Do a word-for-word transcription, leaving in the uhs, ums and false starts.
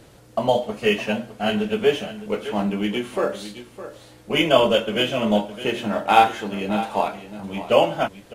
a multiplication and a division. Which one do we do first? We know that division and multiplication are actually in a tie, and we don't have